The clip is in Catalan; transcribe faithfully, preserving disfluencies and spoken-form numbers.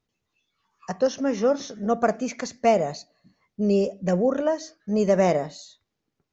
A tos majors no partisques peres, ni de burles ni de veres.